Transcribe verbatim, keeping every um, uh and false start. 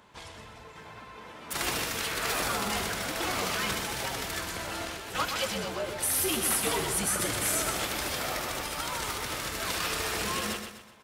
Not getting away. Cease your resistance.